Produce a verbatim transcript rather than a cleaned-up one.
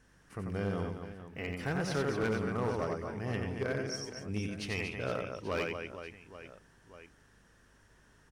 from them, and kind of started letting them know, like, man, you guys need to change up. Like,